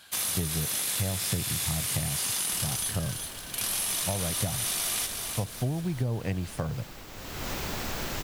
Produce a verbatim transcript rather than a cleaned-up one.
visit hail satan podcast dot co. All right, guys, before we go any further,